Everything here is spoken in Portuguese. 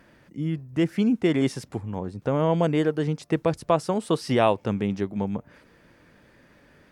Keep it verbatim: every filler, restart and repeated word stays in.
e define interesses por nós. Então é uma maneira da gente ter participação social também, de alguma maneira.